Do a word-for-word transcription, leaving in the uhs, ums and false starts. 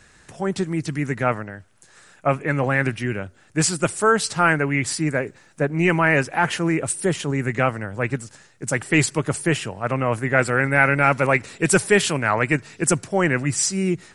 appointed me to be the governor of in the land of Judah. This is the first time that we see that, that Nehemiah is actually officially the governor. Like it's it's like Facebook official. I don't know if you guys are in that or not, but like it's official now. Like it, it's appointed. We see